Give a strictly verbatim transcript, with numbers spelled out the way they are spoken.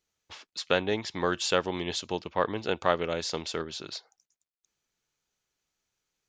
spending, merged several municipal departments, and privatized some services.